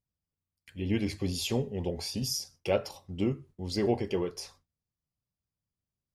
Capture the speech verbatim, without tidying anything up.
Les lieux d'exposition ont donc six, quatre, deux ou zéro cacahuètes.